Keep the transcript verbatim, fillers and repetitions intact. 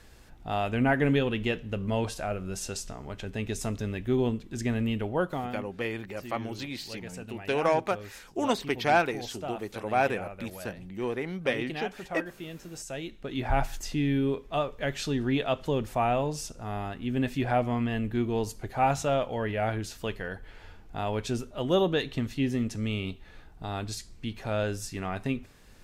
uh, they're not going to be able to get the most out of the system, which I think is something that Google is going to need to work on. Belga famosissimo like in tutta Europa, uno speciale cool su dove trovare la pizza migliore in Belgio. You can add photography into the site, but you have to uh, actually re-upload files, uh, even if you have them in Google's Picasa or Yahoo's Flickr, uh, which is a little bit confusing to me, uh, just because, you know, I think